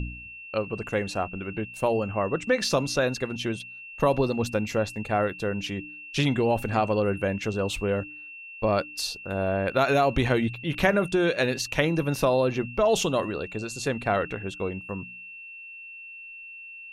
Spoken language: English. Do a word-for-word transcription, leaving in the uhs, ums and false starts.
uh, where the crimes happened. It would be following her, which makes some sense given she was probably the most interesting character, and she, she can go off and have other adventures elsewhere. But uh, that that'll be how you you kind of do it, and it's kind of anthology, but also not really, because it's the same character who's going from